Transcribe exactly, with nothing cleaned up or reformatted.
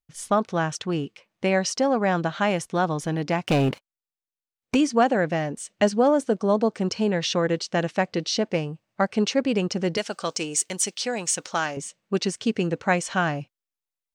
slumped last week, they are still around the highest levels in a decade. These weather events, as well as the global container shortage that affected shipping, are contributing to the difficulties in securing supplies, which is keeping the price high.